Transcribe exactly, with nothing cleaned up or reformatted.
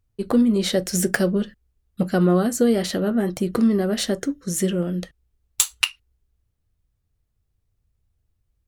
ikumi n'ishatu zikabura, mukama waazo yashaba abantu ikumi na bashatu kuzironda.